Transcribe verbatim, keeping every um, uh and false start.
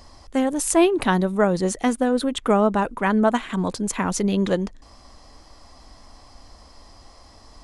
They are the same kind of roses as those which grow about Grandmother Hamilton's house in England.